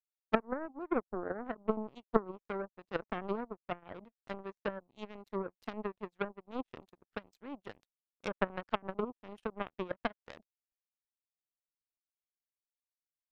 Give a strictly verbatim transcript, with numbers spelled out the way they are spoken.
But Lord Liverpool had been equally solicitous on the other side, and was said even to have tendered his resignation to the Prince Regent, if an accommodation should not be effected.